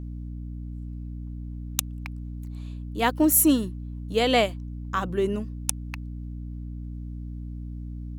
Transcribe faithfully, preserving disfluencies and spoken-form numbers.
Yakusin yele ablenu.